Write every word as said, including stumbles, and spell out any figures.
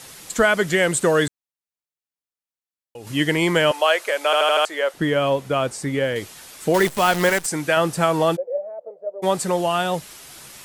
Traffic jam stories. You can email Mike at c f p l dot c a. forty-five minutes in downtown London. It happens every once in a while.